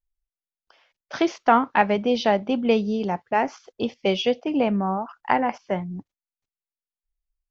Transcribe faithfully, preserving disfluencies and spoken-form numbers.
Tristan avait déjà déblayé la place et fait jeter les morts à la Seine.